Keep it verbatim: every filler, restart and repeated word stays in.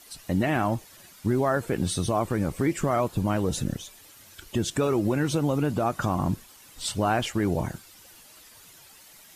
And now, Rewire Fitness is offering a free trial to my listeners. Just go to winnersunlimited.com slash rewire.